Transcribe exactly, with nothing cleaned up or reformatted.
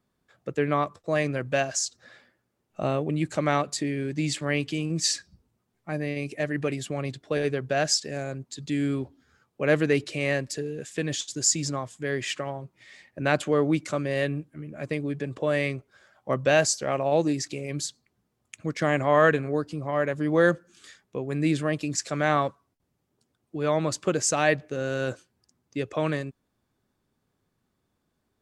but they're not playing their best. Uh, when you come out to these rankings, I think everybody's wanting to play their best and to do whatever they can to finish the season off very strong. And that's where we come in. I mean, I think we've been playing our best throughout all these games. We're trying hard and working hard everywhere. But when these rankings come out, we almost put aside the the opponent